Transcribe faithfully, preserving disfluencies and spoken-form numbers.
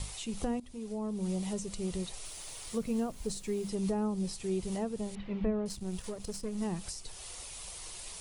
She thanked me warmly and hesitated, looking up the street and down the street in evident embarrassment what to say next.